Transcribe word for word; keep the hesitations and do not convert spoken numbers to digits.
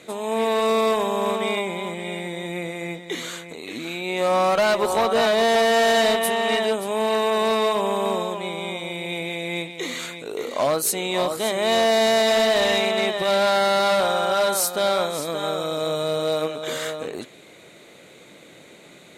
یا رب خودت میدونی آسی و خیلی پستم